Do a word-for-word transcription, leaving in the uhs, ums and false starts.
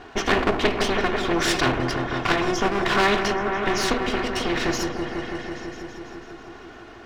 ist ein objektiver Zustand. Einsamkeit ein subjektives